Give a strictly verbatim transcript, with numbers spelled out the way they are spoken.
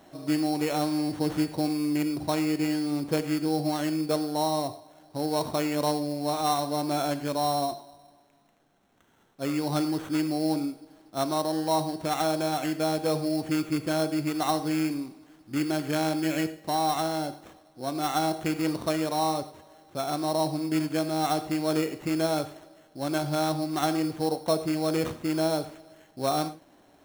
قدموا لأنفسكم من خير تجدوه عند الله هو خيرا وأعظم أجرا. أيها المسلمون، أمر الله تعالى عباده في كتابه العظيم بمجامع الطاعات ومعاقد الخيرات، فأمرهم بالجماعة والائتلاف ونهاهم عن الفرقة والاختلاف. وأم